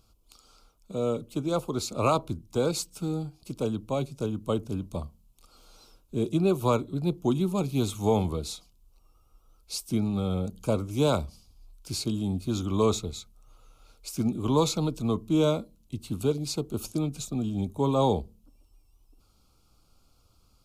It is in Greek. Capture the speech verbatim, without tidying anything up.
ε, και διάφορες rapid test κτλ. κτλ, κτλ. Ε, είναι, βα, είναι πολύ βαριές βόμβες στην ε, καρδιά της ελληνικής γλώσσας, στην γλώσσα με την οποία η κυβέρνηση απευθύνεται στον ελληνικό λαό.